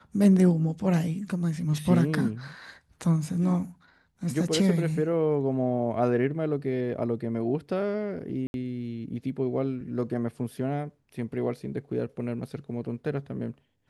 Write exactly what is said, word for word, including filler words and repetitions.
vende humo por ahí, como decimos por acá. Sí, Entonces, no, no yo está por eso chévere. prefiero como adherirme a lo que, a lo que me gusta y, y tipo igual lo que me funciona, siempre igual sin descuidar ponerme a hacer como tonteras también.